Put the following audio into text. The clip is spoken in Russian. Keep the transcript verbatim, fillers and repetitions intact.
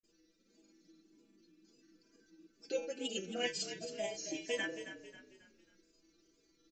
Кто победит в матче с канадой?